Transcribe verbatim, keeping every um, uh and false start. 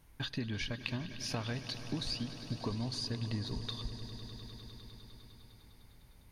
La liberté de chacun s'arrête aussi où commence celle des autres.